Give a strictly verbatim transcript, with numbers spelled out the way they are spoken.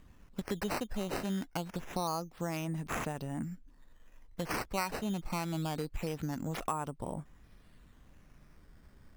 With the dissipation of the fog, rain had set in. Its splashing upon the muddy pavement was audible.